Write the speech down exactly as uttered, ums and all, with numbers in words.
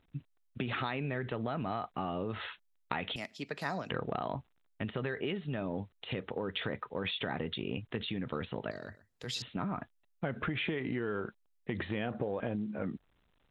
behind their dilemma of, I can't keep a calendar well. And so there is no tip or trick or strategy that's universal there. There's just not. I appreciate your example. And um,